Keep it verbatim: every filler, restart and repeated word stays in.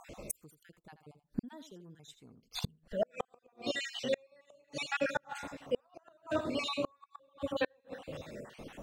Państwu spektakle na Zielone Świątki.